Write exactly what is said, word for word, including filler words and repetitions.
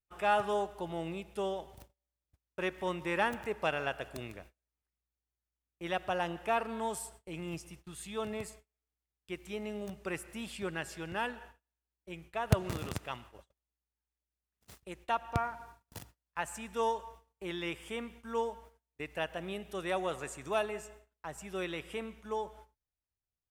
marcado como un hito preponderante para la Tacunga. El apalancarnos en instituciones que tienen un prestigio nacional en cada uno de los campos. Etapa ha sido el ejemplo de tratamiento de aguas residuales, ha sido el ejemplo